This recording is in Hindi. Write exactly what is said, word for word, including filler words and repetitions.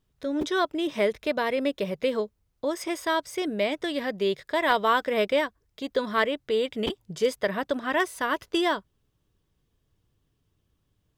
तुम जो अपनी हेल्थ के बारे में कहते हो, उस हिसाब से मैं तो यह देखकर अवाक रह गया कि तुम्हारे पेट ने जिस तरह तुम्हारा साथ दिया।